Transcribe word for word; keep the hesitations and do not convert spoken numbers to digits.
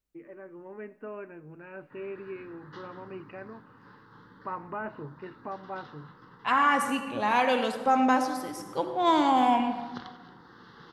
En algún momento, en alguna serie o un programa mexicano, pambazo, ¿qué es pambazo? Ah, sí, claro, los pambazos es como